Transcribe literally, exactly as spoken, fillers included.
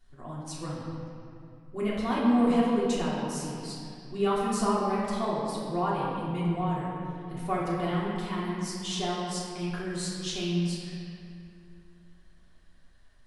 on its run. When it plied more heavily traveled seas, we often saw wrecked hulls rotting in mid-water, and farther down, cannons, shells, anchors, chains,